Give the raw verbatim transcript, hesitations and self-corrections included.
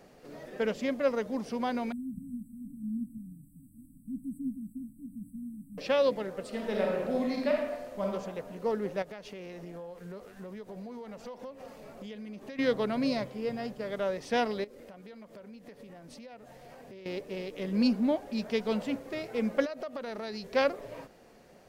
pero siempre el recurso humano apoyado por el presidente de la República. Cuando se le explicó Luis Lacalle, digo, lo, lo vio con muy buenos ojos, y el Ministerio de Economía, a quien hay que agradecerle, también nos permite financiar eh, eh, el mismo, y que consiste en plata para erradicar